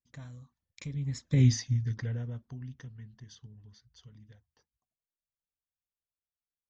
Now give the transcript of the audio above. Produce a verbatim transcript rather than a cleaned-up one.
Kevin Spacey declaraba públicamente su homosexualidad.